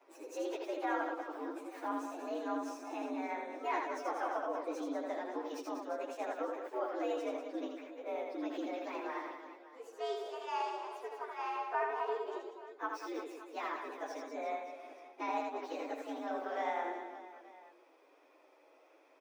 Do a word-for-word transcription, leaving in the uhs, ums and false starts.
Dus zeker twee talen ook goed, Frans en Nederlands. En uh, ja, dat was ook wel te zien dat er een boekje stond wat ik zelf ook heb voorgelezen toen, ik, uh, toen mijn kinderen klein waren. Dus een beetje een, een soort van uh, warme herinnering. Absoluut, ja. Dit was het, uh, uh, het boekje dat ging over... Uh,